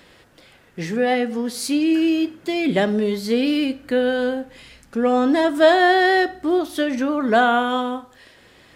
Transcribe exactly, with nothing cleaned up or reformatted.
Je vais vous citer la musique que l'on avait pour ce jour-là.